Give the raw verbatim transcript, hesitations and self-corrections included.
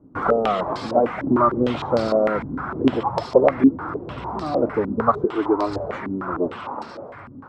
Najpopularniejsze piwo z fasolami, ale to nie naszych regionalnych maszyn nie mogą.